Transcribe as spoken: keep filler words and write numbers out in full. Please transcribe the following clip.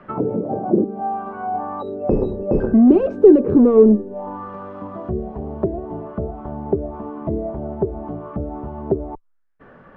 Meesterlijk gewoon.